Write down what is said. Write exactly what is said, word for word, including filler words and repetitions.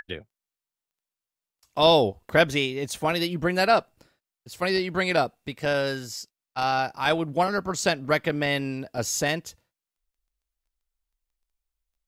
do. Oh, Krebsy, it's funny that you bring that up. It's funny that you bring it up because uh, I would one hundred percent recommend Ascent.